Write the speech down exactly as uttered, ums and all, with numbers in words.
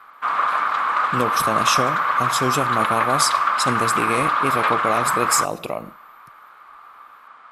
No obstant això, el seu germà Carles se'n desdigué i recuperà els drets del tron.